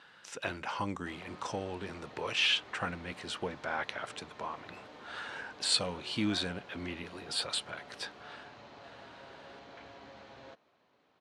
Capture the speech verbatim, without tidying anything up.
and hungry and cold in the bush, trying to make his way back after the bombing. So he was in, immediately a suspect.